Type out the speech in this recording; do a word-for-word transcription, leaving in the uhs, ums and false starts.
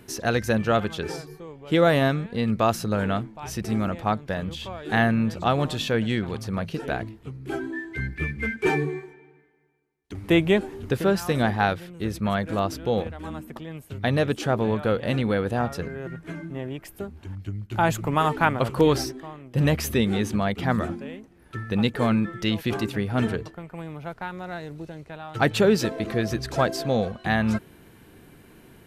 Alexandrovic's. Here I am in Barcelona, sitting on a park bench, and I want to show you what's in my kit bag. The first thing I have is my glass ball. I never travel or go anywhere without it. Of course, the next thing is my camera, the Nikon D fifty-three hundred. I chose it because it's quite small and